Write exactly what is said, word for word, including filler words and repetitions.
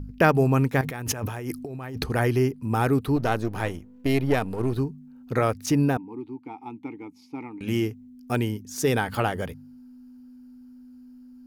ट्टा बोमनका कान्छा भाइ ओमाइथुराईले मारुथू दाजुभाइ पेरिया मुरुथू र चिन्ना मुरुथूका अन्तर्गत शरण लिए अनि सेना खडा गरे।